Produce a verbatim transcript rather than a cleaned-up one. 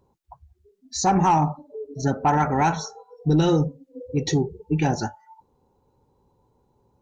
Somehow the paragraphs blur into each other.